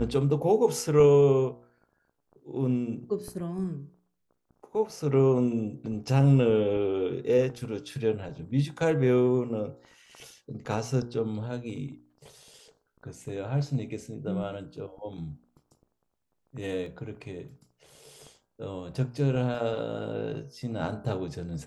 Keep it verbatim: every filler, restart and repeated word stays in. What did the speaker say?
좀 더 고급스러운 고급스러운. 고급스러운 장르에 주로 출연하죠. 뮤지컬 배우는 가서 좀 하기 글쎄요 할 수는 음. 있겠습니다만은 좀 예 그렇게 어, 적절하지는 않다고 저는